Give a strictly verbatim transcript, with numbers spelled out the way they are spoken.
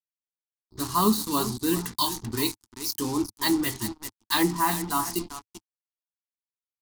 The house was built of brick, stone, and metal, and had plastic